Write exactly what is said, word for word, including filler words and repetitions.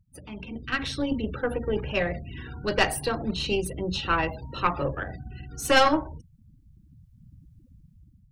and can actually be perfectly paired with that Stilton cheese and chive popover. So